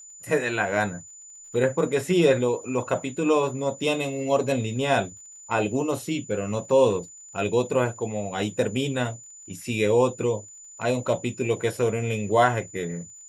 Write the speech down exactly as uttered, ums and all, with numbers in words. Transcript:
te dé la gana. Pero es porque sí, es lo- los capítulos no tienen un orden lineal. Algunos sí, pero no todos. Algo otros es como ahí termina y sigue otro. Hay un capítulo que es sobre un lenguaje que